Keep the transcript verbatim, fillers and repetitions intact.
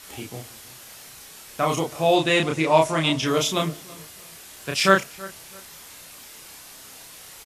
people. That was what Paul did with the offering in Jerusalem. The church